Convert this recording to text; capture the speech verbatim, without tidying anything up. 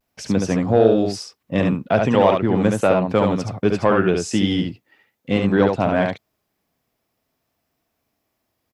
missing holes. And I think a lot of people miss that on film. It's, it's harder to see in real-time action.